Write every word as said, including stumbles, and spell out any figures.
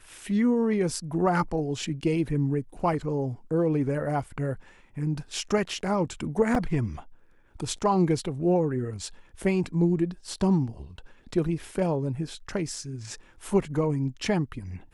furious grapple she gave him requital early thereafter, and stretched out to grab him. The strongest of warriors, faint-mooded, stumbled, till he fell in his traces, foot-going champion,